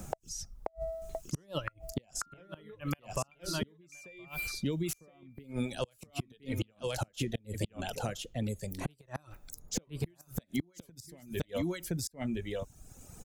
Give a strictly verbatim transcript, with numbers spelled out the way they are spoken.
Really? Yes. Even though you're in a metal yes. box. Even though you'll be safe. Box, you'll be from being electrocuted if you don't electrocuted if you don't touch anything. How do you get out? So here's the thing: you wait for the storm to be. You wait for the storm to be over.